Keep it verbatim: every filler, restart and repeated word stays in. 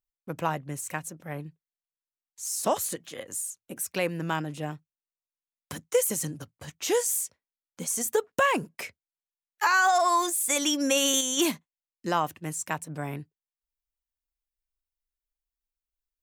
replied Miss Scatterbrain. Sausages, exclaimed the manager. But this isn't the butcher's. This is the bank. Oh, silly me, laughed Miss Scatterbrain.